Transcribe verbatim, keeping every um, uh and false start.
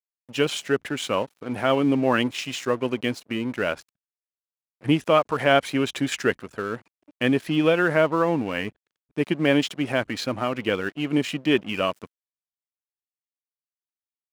just stripped herself, and how in the morning she struggled against being dressed. And he thought perhaps he was too strict with her, and if he let her have her own way, they could manage to be happy somehow together, even if she did eat off the